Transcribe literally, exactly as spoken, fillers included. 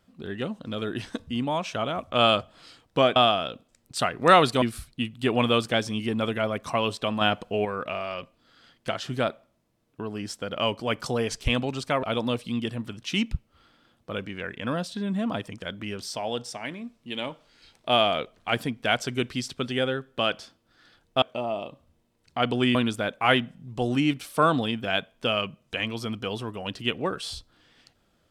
There you go. Another Email shout out. Uh, but uh, sorry, where I was going, you get one of those guys and you get another guy like Carlos Dunlap or, uh, gosh, who got released that? Oh, like Calais Campbell just got. I don't know if you can get him for the cheap, but I'd be very interested in him. I think that'd be a solid signing, you know. Uh, I think that's a good piece to put together. But uh, uh, I believe is that I believed firmly that the Bengals and the Bills were going to get worse.